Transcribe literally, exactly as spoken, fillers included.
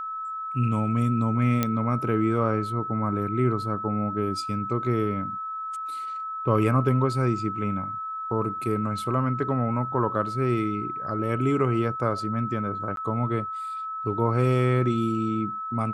no me, no me, no me he atrevido a eso como a leer libros, o sea, como que siento que todavía no tengo esa disciplina, porque no es solamente como uno colocarse y, a leer libros y ya está, ¿así me entiendes? O sea, es como que tú coger y